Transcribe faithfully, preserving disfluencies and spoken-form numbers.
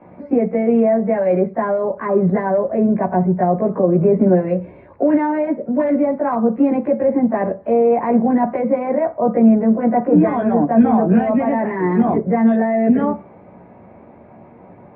siete días de haber estado aislado e incapacitado por COVID diecinueve, una vez vuelve al trabajo, ¿tiene que presentar eh, alguna P C R o teniendo en cuenta que ya no, no se está haciendo no, prueba no, para nada, no, ya no la debe presentar? No.